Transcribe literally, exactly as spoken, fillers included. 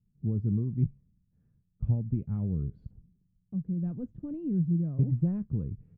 was a movie called The Hours. Okay, that was twenty years ago. Exactly.